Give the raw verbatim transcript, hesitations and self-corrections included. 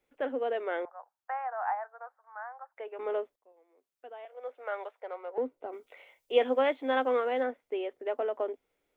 el jugo de mango, pero hay algunos mangos que yo me los como, pero hay algunos mangos que no me gustan. Y el jugo de chinara con avena, sí, estoy de acuerdo con